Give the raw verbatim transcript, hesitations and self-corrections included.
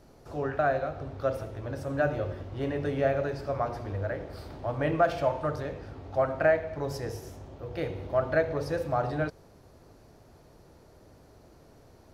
को उल्टा आएगा तुम कर सकते, मैंने समझा दिया, ये नहीं तो ये आएगा तो इसका मार्क्स मिलेगा, राइट। और मेन बात शॉर्ट नोट से contract process, okay, contract process, marginal